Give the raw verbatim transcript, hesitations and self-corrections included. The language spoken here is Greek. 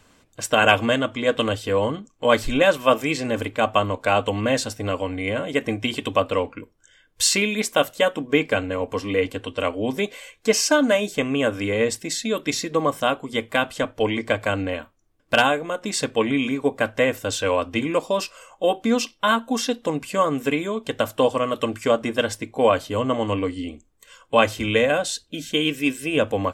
Στα αραγμένα πλοία των Αχαιών, ο Αχιλλέας βαδίζει νευρικά πάνω κάτω μέσα στην αγωνία για την τύχη του Πατρόκλου. Ψήλοι στα αυτιά του μπήκανε, όπως λέει και το τραγούδι, και σαν να είχε μία διαίσθηση ότι σύντομα θα άκουγε κάποια πολύ κακά νέα. Πράγματι, σε πολύ λίγο κατέφθασε ο Αντίλοχος, ο οποίος άκουσε τον πιο ανδρείο και ταυτόχρονα τον πιο αντιδραστικό Αχαιό να μονολογεί. Ο Αχιλλέας είχε ήδη δει από